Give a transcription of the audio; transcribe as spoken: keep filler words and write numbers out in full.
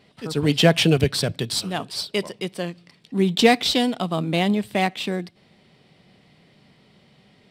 purpose. It's a rejection of accepted science. No, it's, it's a rejection of a manufactured